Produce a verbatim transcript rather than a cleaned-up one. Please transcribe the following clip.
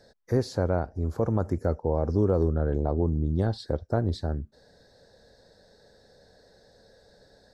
Ez zara informatikako arduradunaren lagun mina zertan izan.